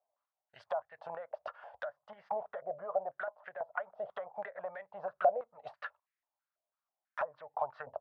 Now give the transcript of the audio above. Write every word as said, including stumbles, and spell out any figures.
Ich dachte zunächst, dass dies nicht der gebührende Platz für das einzig denkende Element dieses Planeten ist. Also konzentriere